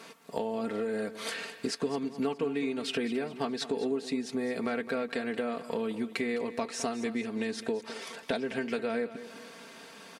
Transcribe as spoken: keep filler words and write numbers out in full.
और इसको हम नॉट ओनली इन ऑस्ट्रेलिया, हम इसको ओवरसीज़ में अमेरिका, कनाडा और यूके और पाकिस्तान में भी हमने इसको टैलेंट हंट लगाए